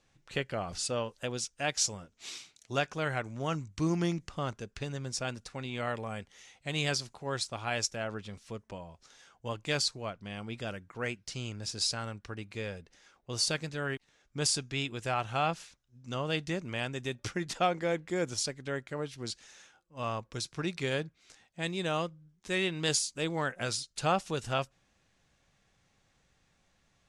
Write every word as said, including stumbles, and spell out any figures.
kickoff. So it was excellent. Leckler had one booming punt that pinned them inside the twenty-yard line, and he has, of course, the highest average in football. Well, guess what, man? We got a great team. This is sounding pretty good. Well, the secondary missed a beat without Huff. No, they didn't, man. They did pretty doggone good. The secondary coverage was uh, was pretty good, and you know they didn't miss. They weren't as tough with Huff.